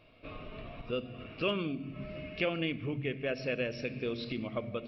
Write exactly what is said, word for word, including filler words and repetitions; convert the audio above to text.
तो तुम क्यों नहीं भूखे प्यासे रह सकते उसकी मोहब्बत